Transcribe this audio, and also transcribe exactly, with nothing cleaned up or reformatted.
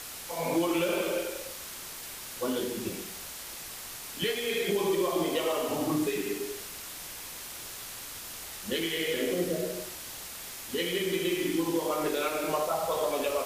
comme góor la wala jigéen léegi góor di wax ni jabar bëggul sëy léegi-léegi dañ koy def léegi-léegi nga dégg góor boo xam ne danaa ma sax ko sama jabar